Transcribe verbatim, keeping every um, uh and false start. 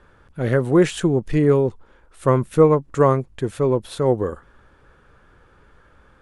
I have wished to appeal from Philip drunk to Philip sober.